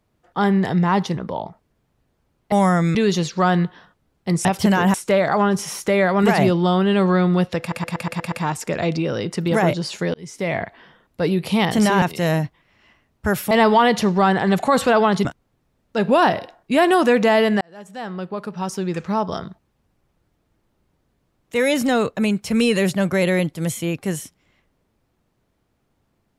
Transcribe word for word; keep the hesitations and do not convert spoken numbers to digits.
unimaginable. Or do is just run and have to not have stare. I wanted to stare. I wanted right. to be alone in a room with the ca- ca- ca- ca- casket, ideally, to be able right. to just freely stare. But you can't. To not so have to perform. And I wanted to run. And of course, what I wanted to, like, what? Yeah, no, they're dead and that, that's them. Like, what could possibly be the problem? There is no, I mean, to me, there's no greater intimacy because